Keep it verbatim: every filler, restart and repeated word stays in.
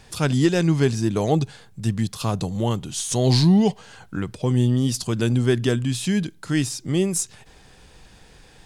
L'Australie et la Nouvelle-Zélande débutera dans moins de cent jours. Le Premier ministre de la Nouvelle-Galles du Sud, Chris Minns,